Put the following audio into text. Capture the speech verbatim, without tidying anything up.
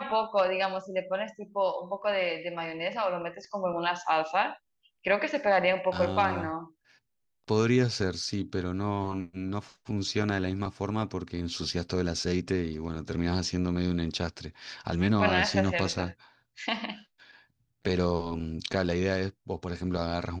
un poco, digamos, si le pones tipo un poco de, de mayonesa o lo metes como en una salsa, creo que se pegaría un poco el pan, Ah, ¿no? podría ser, sí, pero no, no funciona de la misma forma porque ensucias todo el aceite y bueno, terminas haciendo medio un enchastre. Al menos Bueno, eso así es nos cierto. pasa. Pero mm, claro, la idea es, vos por ejemplo agarras